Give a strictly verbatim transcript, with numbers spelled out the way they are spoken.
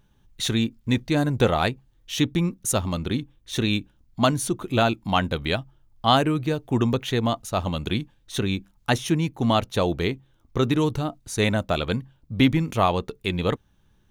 Shri Nityananda Rai, shipping സഹമന്ത്രി ശ്രീ മൻസുഖ് ലാൽ മാണ്ഡവ്യ, ആരോഗ്യ കുടുംബക്ഷേമ സഹമന്ത്രി ശ്രീ അശ്വിനി കുമാർ ചൗബെ, പ്രതിരോധ സേനാ തലവൻ ബിപിൻ റാവത്ത് എന്നിവർ